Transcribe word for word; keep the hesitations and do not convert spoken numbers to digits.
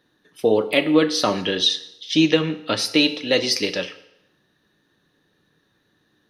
For Edward Saunders Cheetham, a state legislator.